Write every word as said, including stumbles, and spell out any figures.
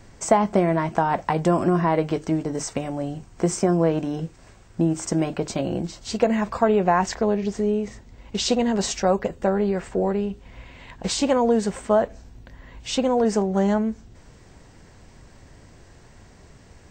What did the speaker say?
Sat there and I thought, I don't know how to get through to this family. This young lady needs to make a change. Is she going to have cardiovascular disease? Is she going to have a stroke at thirty or forty? Is she going to lose a foot? Is she going to lose a limb?